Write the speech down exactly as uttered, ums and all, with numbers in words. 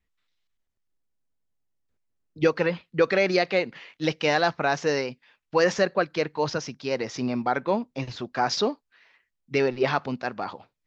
Yo cre- yo creería que les queda la frase de, puede ser cualquier cosa si quieres, sin embargo, en su caso, deberías apuntar bajo.